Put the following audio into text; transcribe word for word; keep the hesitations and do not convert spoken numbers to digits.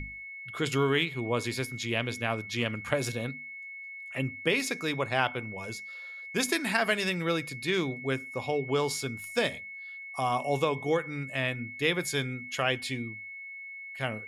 Chris Drury, who was the assistant G M, is now the G M and president. And basically what happened was this didn't have anything really to do with the whole Wilson thing. Uh, although Gorton and Davidson tried to kind of